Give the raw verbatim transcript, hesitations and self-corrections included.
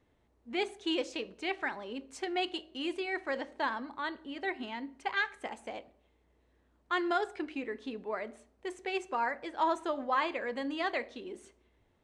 This key is shaped differently to make it easier for the thumb on either hand to access it. On most computer keyboards, the spacebar is also wider than the other keys.